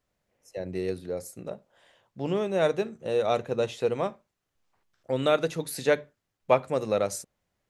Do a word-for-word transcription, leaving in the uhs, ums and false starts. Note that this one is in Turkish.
Yani diye yazılıyor aslında. Bunu önerdim e, arkadaşlarıma. Onlar da çok sıcak bakmadılar aslında.